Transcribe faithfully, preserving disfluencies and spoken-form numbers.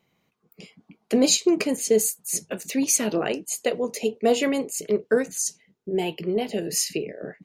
The mission consists of three satellites that will take measurements in Earth's magnetosphere.